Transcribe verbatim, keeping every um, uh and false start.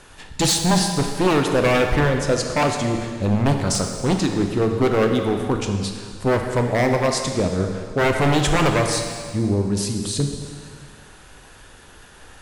Dismiss the fears that our appearance has caused you, and make us acquainted with your good or evil fortunes, for from all of us together, or from each one of us, you will receive sympathy.